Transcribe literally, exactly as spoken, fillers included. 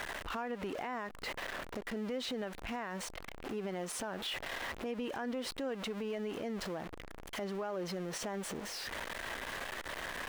part of the act, the condition of past, even as such, may be understood to be in the intellect, as well as in the senses.